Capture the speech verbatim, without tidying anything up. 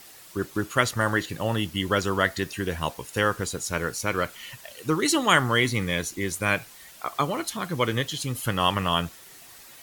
Re- repressed memories can only be resurrected through the help of therapists, et cetera, et cetera. The reason why I'm raising this is that I, I want to talk about an interesting phenomenon.